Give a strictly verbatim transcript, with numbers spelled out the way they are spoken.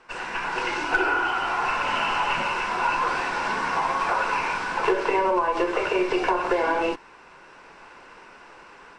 Just stay on the line, just in case he comes in. I need